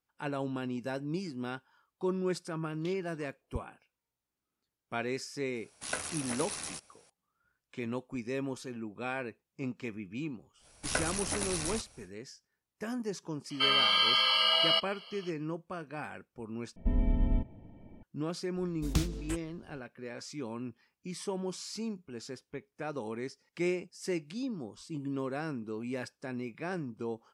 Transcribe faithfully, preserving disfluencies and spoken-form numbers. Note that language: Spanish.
a la humanidad misma con nuestra manera de actuar. Parece ilógico que no cuidemos el lugar en que vivimos y seamos unos huéspedes tan desconsiderados que, aparte de no pagar por nuestra, no hacemos ningún bien a la creación y somos simples espectadores que seguimos ignorando y hasta negando